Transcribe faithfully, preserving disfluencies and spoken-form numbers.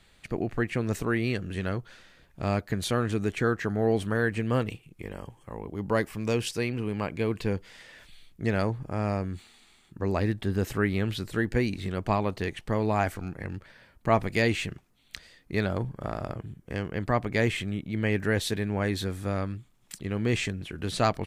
but we'll preach on the three M's, you know. Uh, concerns of the church are morals, marriage, and money, you know. Or we break from those themes, we might go to, you know, um, related to the three M's, the three P's, you know, politics, pro-life, and, and propagation. You know, um, and, and propagation, you, you may address it in ways of, um, you know, missions or discipleship